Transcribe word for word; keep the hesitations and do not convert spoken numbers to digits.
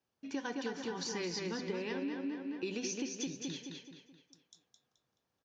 Littérature française moderne et l'esthétique.